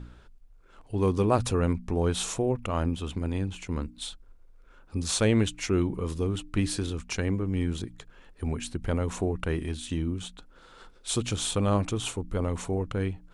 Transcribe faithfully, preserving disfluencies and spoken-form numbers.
although the latter employs four times as many instruments, and the same is true of those pieces of chamber music in which the pianoforte is used, such as sonatas for pianoforte,